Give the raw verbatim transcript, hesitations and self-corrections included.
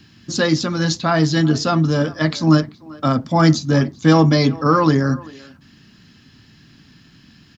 say some of this ties into some of the excellent uh, points that Phil made earlier.